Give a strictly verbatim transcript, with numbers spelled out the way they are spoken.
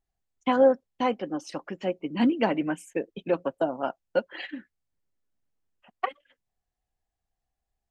ちゃうタイプの食材って何があります？いろはさんは。